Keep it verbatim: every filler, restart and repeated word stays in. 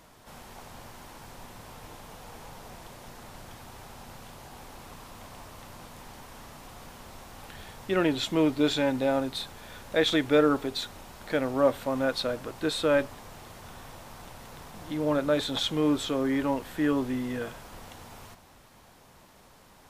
You don't need to smooth this end down. It's actually better if it's kind of rough on that side, but this side you want it nice and smooth so you don't feel the uh,